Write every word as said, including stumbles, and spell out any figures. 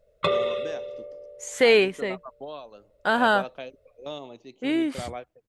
Ó, Beto, Sei, aí sei. jogava bola, aí a Aham. bola caiu no balão, aí tinha que ir pra Ixi, lá.